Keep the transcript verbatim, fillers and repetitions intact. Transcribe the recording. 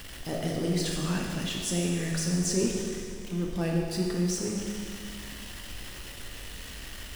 At, at least five, I should say, Your Excellency, replied obsequiously.